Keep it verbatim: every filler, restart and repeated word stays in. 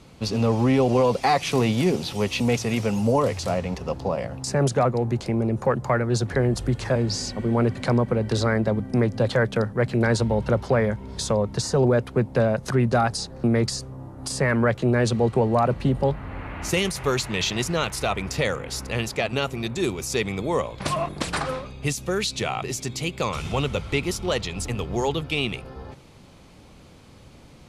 in the real world actually use, which makes it even more exciting to the player. Sam's goggle became an important part of his appearance because we wanted to come up with a design that would make the character recognizable to the player. So the silhouette with the three dots makes Sam recognizable to a lot of people. Sam's first mission is not stopping terrorists, and it's got nothing to do with saving the world. His first job is to take on one of the biggest legends in the world of gaming,